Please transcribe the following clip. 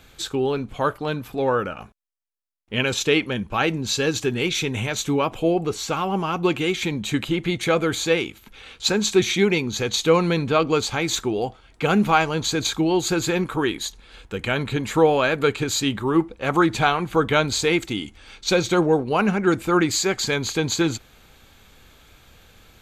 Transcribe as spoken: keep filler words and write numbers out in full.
School in Parkland, Florida. In a statement, Biden says the nation has to uphold the solemn obligation to keep each other safe. Since the shootings at Stoneman Douglas High School, gun violence at schools has increased. The gun control advocacy group Everytown for Gun Safety says there were one hundred thirty-six instances